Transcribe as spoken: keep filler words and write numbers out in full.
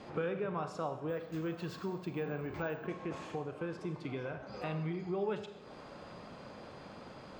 Berger, myself, we actually went to school together and we played cricket for the first team together, and we, we always